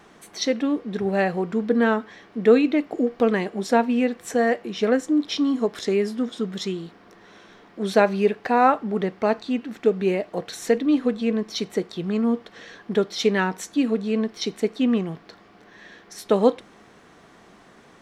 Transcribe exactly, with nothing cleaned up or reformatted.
středu druhého dubna dojde k úplné uzavírce železničního přejezdu v Zubří. Uzavírka bude platit v době od sedmi hodin třicet minut do třinácti hodin třicet minut. Z tohoto